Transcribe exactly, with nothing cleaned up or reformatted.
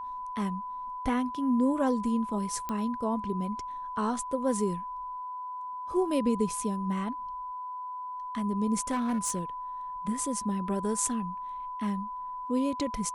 and, thanking Nur al-Din for his fine compliment, asked the Wazir, "Who may be this young man?" And the minister answered, "This is my brother's son," and related his